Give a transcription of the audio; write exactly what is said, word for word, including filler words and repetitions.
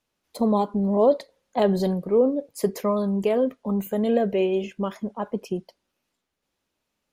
Tomatenrot, Erbsengrün, Zitronengelb und Vanillebeige machen Appetit.